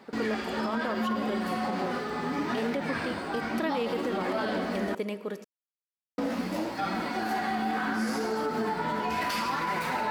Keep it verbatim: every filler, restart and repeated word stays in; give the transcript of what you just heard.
command ഓപ്ഷനുകൾ നോക്കുമ്പോൾ എൻ്റെ കുട്ടി എത്ര വേഗത്തിൽ വളരും എന്നതിനെക്കുറിച്ച്